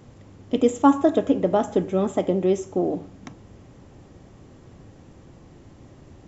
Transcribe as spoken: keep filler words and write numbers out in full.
it is faster to take the bus to Jurong Secondary School